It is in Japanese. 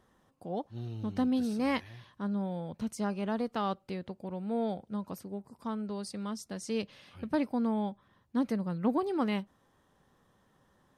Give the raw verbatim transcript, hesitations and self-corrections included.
子のために ね, ねあの立ち上げられたっていうところもなんかすごく感動しましたし、はい、やっぱりこのなんていうのかな、ロゴにもね